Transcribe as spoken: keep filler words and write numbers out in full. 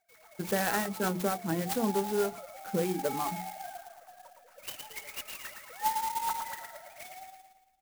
在岸上抓螃蟹，这种都是可以的吗？